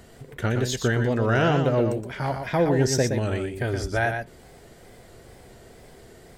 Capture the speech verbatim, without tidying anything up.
kind, kind of scrambling, scrambling around. around. Oh, how, how, how are we going to save money? Because that